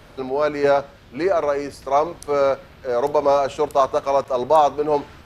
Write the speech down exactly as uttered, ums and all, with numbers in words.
الموالية للرئيس ترامب. ربما الشرطة اعتقلت البعض منهم